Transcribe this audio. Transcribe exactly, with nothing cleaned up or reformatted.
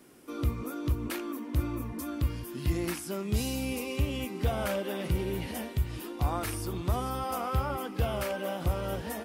ये ज़मीं गा रही है, आसमां गा रहा है।